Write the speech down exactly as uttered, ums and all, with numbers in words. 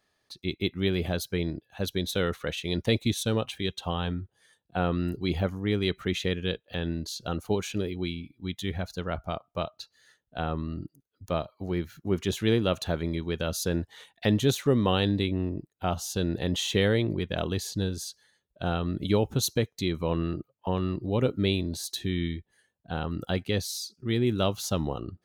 it, it really has been has been so refreshing. And thank you so much for your time. Um, we have really appreciated it, and unfortunately, we we do have to wrap up. But um, but we've we've just really loved having you with us, and and just reminding us and and sharing with our listeners um, your perspective on on what it means to, um, I guess, really love someone